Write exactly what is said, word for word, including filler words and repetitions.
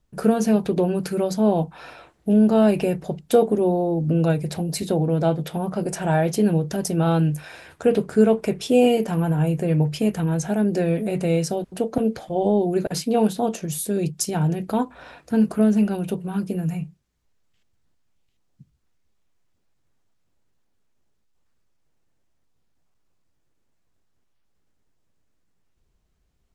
그런 생각도 너무 들어서 뭔가 이게 법적으로 뭔가 이게 정치적으로 나도 정확하게 잘 알지는 못하지만 그래도 그렇게 피해 당한 아이들, 뭐 피해 당한 사람들에 대해서 조금 더 우리가 신경을 써 줄 수 있지 않을까? 나는 그런 생각을 조금 하기는 해.